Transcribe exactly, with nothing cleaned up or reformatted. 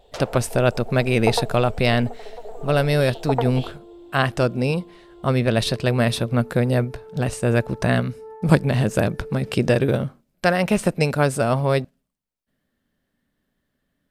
tapasztalatok, megélések alapján valami olyat tudjunk átadni, amivel esetleg másoknak könnyebb lesz ezek után, vagy nehezebb, majd kiderül. Talán kezdhetnénk azzal, hogy